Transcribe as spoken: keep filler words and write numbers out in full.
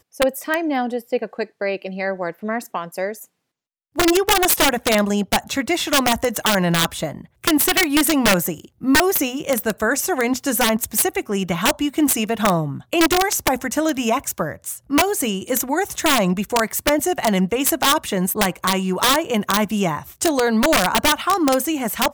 So it's time now just to take a quick break and hear a word from our sponsors. When you want to start a family, but traditional methods aren't an option, consider using Mosey. Mosey is the first syringe designed specifically to help you conceive at home. Endorsed by fertility experts, Mosey is worth trying before expensive and invasive options like I U I and I V F. To learn more about how Mosey has helped